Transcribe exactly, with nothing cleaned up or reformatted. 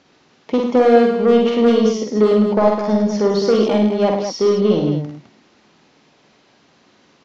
Peter Grizzlies Liam Quacken Susie and Yap Su Yin.